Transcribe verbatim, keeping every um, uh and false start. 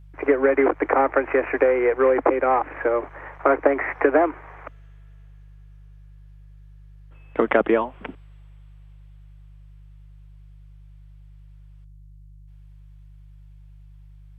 to get ready with the conference yesterday, it really paid off. So our thanks to them. Can we copy all?